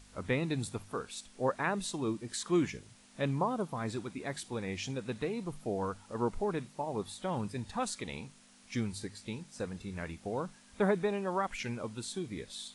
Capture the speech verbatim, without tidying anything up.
abandons the first, or absolute exclusion, and modifies it with the explanation that the day before a reported fall of stones in Tuscany, June sixteenth, seventeen ninety-four, there had been an eruption of Vesuvius.